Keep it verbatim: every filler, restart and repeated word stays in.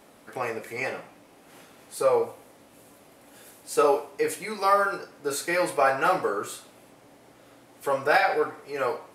playing the piano. So, so if you learn the scales by numbers, from that, we're, you know,